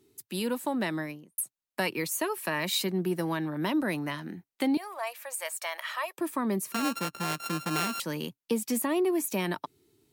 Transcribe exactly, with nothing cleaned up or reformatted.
beautiful memories. But your sofa shouldn't be the one remembering them. The new life-resistant, high-performance furniture collection from Ashley is designed to withstand